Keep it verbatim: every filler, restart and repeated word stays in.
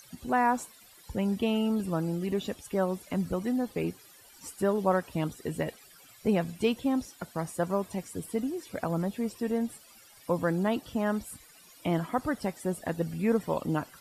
blast, playing games, learning leadership skills, and building their faith, Stillwater Camps is it. They have day camps across several Texas cities for elementary students, overnight camps, and Harper, Texas at the beautiful Nut